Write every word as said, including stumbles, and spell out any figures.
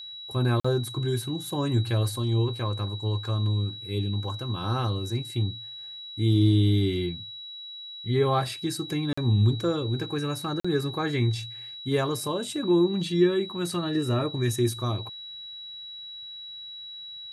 quando ela descobriu isso num sonho, que ela sonhou que ela tava colocando ele no porta-malas, enfim. E, e eu acho que isso tem, né, muita, muita coisa relacionada mesmo com a gente. E ela só chegou um dia e começou a analisar, eu conversei isso com a,